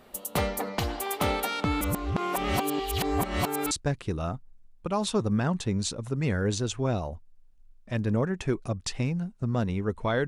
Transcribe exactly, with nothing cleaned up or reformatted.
Specula, but also the mountings of the mirrors as well. And in order to obtain the money required